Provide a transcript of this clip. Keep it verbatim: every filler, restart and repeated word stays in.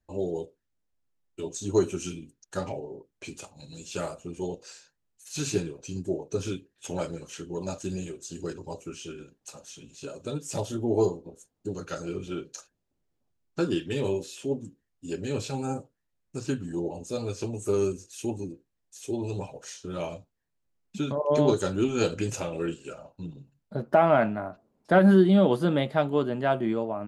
然后有机会就是刚好品尝一下，就是说之前有听过，但是从来没有吃过。那今天有机会的话，就是尝试一下。但是尝试过后，我的感觉就是，它也没有说，也没有像那那些旅游网站的什么的说的说的那么好吃啊，就是给我的哦，感觉就是很平常而已啊。嗯，呃，当然啦，但是因为我是没看过人家旅游网